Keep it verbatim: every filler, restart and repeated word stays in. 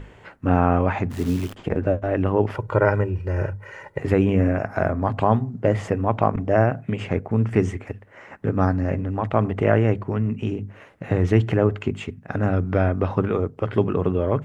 مع واحد زميلي كده، اللي هو بفكر اعمل آه، زي آه، مطعم. بس المطعم ده مش هيكون فيزيكال، بمعنى ان المطعم بتاعي هيكون ايه، آه، زي كلاود كيتشن. انا ب- باخد بطلب الاوردرات